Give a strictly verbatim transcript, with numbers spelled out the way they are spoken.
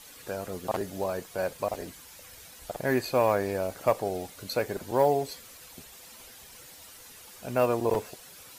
down of the big, wide, fat body. There you saw a uh, couple consecutive rolls. Another little